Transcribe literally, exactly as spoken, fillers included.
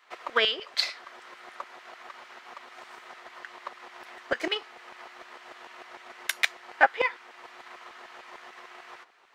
Wait. Look at me. Up here.